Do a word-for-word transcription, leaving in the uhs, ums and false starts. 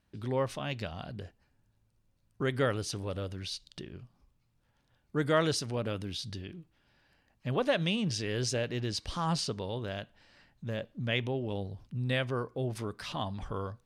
glorify God regardless of what others do. Regardless of what others do. And what that means is that it is possible that that Mabel will never overcome her